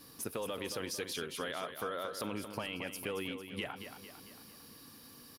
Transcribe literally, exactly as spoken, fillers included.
It's the Philadelphia seventy-sixers, right? Uh, for uh, someone who's playing against Philly, yeah.